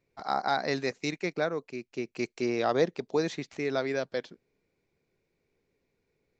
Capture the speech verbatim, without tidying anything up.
a, a el decir que, claro, que, que, que, que, a ver, que puede existir en la vida per